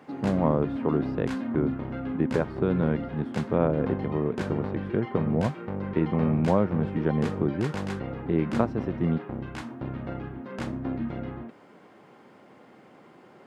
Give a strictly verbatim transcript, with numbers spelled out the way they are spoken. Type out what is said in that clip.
euh, sur le sexe que des personnes euh, qui ne sont pas hétéro hétérosexuelles comme moi, et dont moi je me suis jamais opposé, et grâce à cette émission.